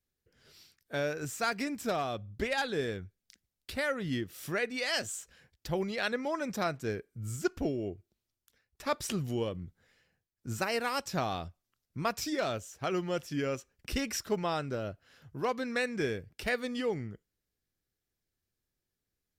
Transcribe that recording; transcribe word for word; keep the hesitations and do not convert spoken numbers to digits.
Äh, Saginta, Berle, Carrie, Freddy S., Tony Anemonentante, Zippo, Tapselwurm, Sairata, Matthias, hallo Matthias, Keks Commander, Robin Mende, Kevin Jung,